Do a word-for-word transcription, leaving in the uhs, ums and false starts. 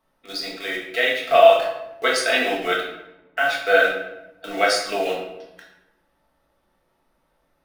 These include Gage Park, West Englewood, Ashburn and West Lawn.